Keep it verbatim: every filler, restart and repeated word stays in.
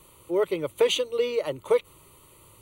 working efficiently and quick.